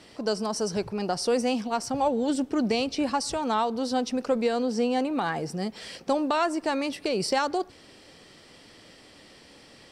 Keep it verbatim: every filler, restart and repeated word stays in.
Das nossas recomendações é em relação ao uso prudente e racional dos antimicrobianos em animais, né? Então, basicamente, o que é isso? É adotar